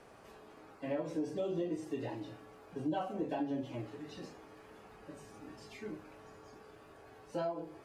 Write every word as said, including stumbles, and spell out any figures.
And ever since, there's no limits to the dungeon. There's nothing the dungeon can't do. It's just, it's, it's true. So,